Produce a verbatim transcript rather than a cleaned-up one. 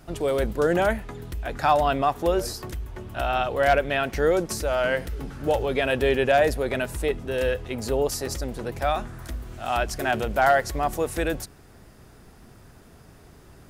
We're with Bruno at Carline Mufflers. Uh, we're out at Mount Druitt, so what we're going to do today is we're going to fit the exhaust system to the car. Uh, it's going to have a Varex muffler fitted.